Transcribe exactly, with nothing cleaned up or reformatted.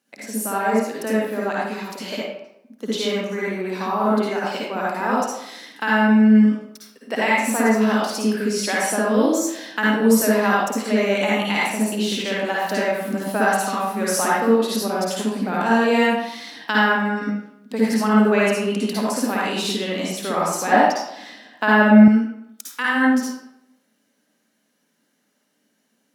exercise, but don't feel like you have to hit the gym really, really hard or do that HIIT workout. Um, the exercise will help to decrease stress levels and also help to clear any excess estrogen left over from the first half of your cycle, which is what I was talking about earlier. Um, because one of the ways we detoxify estrogen is through our sweat. Um, and